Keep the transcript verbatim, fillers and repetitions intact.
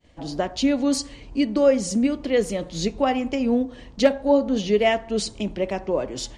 dativos e dois mil trezentos e quarenta e um de acordos diretos em precatórios.